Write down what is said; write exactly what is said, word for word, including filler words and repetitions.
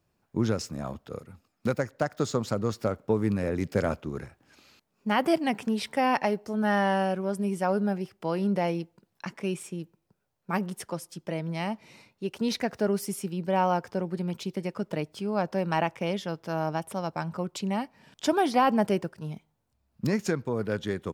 Úžasný autor. No tak takto som sa dostal k povinnej literatúre. Nádherná knižka, aj plná rôznych zaujímavých point, aj akejsi magickosti pre mňa. Je knižka, ktorú si si vybrala, ktorú budeme čítať ako tretiu, a to je Marrakeš od Václava Pankovčina. Čo máš rád na tejto knihe? Nechcem povedať, že je to